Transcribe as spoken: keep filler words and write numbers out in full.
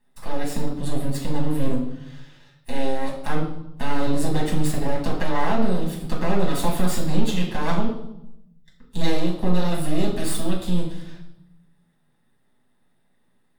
esclarecendo para os ouvintes que ainda não viram. É, a, a Elizabeth Winstead é atropelada, atropelada, ela sofre um acidente de carro, e aí quando ela vê a pessoa que